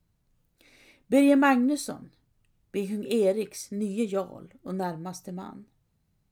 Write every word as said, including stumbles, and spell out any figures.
Birger Magnusson blir kung Eriks nye jarl och närmaste man.